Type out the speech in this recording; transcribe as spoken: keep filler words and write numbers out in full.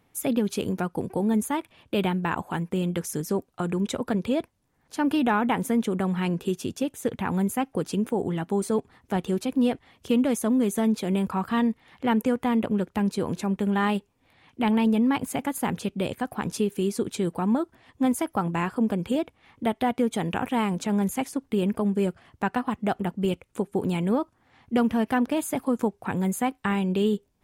sẽ điều chỉnh và củng cố ngân sách để đảm bảo khoản tiền được sử dụng ở đúng chỗ cần thiết. Trong khi đó, Đảng Dân Chủ đồng hành thì chỉ trích dự thảo ngân sách của chính phủ là vô dụng và thiếu trách nhiệm, khiến đời sống người dân trở nên khó khăn, làm tiêu tan động lực tăng trưởng trong tương lai. Đảng này nhấn mạnh sẽ cắt giảm triệt để các khoản chi phí dự trừ quá mức, ngân sách quảng bá không cần thiết, đặt ra tiêu chuẩn rõ ràng cho ngân sách xúc tiến công việc và các hoạt động đặc biệt phục vụ nhà nước, đồng thời cam kết sẽ khôi phục khoản ngân sách R and D.